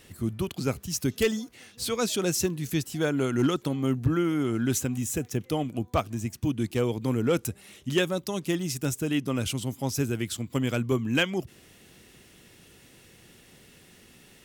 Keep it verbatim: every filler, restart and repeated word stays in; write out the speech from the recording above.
que d'autres artistes. Kali sera sur la scène du festival Le Lot en Meule Bleue le samedi sept septembre au parc des expos de Cahors dans le Lot. Il y a vingt ans, Kali s'est installé dans la chanson française avec son premier album L'amour.